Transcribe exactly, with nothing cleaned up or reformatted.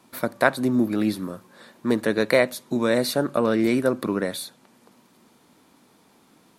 afectats d'immobilisme, mentre que aquests obeeixen a la llei del progrés.